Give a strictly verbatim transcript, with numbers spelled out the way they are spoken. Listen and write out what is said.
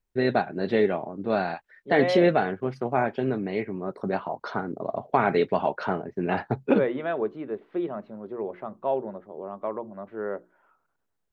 T V 版的这种，对。但是 T V 因为版说实话真的没什么特别好看的了，画的也不好看了，现在。对，因为我记得非常清楚，就是我上高中的时候，我上高中可能是